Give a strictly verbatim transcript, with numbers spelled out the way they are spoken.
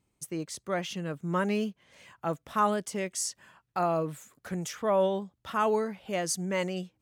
It's the expression of money, of politics, of control. Power has many